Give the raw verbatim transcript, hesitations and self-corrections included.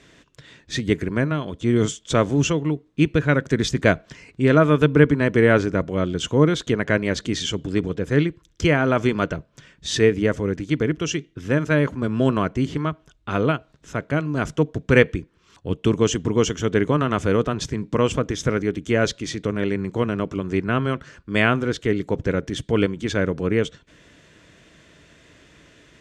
Συγκεκριμένα, ο κύριος Τσαβούσογλου είπε χαρακτηριστικά: «Η Ελλάδα δεν πρέπει να επηρεάζεται από άλλες χώρες και να κάνει ασκήσεις οπουδήποτε θέλει και άλλα βήματα. Σε διαφορετική περίπτωση δεν θα έχουμε μόνο ατύχημα, αλλά θα κάνουμε αυτό που πρέπει». Ο Τούρκος Υπουργός Εξωτερικών αναφερόταν στην πρόσφατη στρατιωτική άσκηση των ελληνικών ενόπλων δυνάμεων με άνδρες και ελικόπτερα της πολεμικής αεροπορίας